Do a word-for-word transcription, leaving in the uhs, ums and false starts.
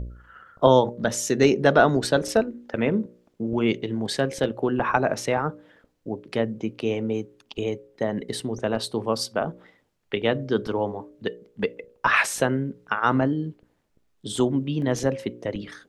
اه بس ده ده بقى مسلسل تمام. والمسلسل كل حلقة ساعة، وبجد جامد جدا. اسمه ذا لاست اوف اس بقى. بجد دراما د- ب- احسن عمل زومبي نزل في التاريخ.